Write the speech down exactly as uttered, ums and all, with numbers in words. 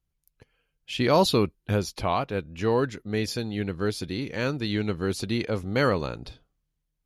She also has taught at George Mason University and the University of Maryland.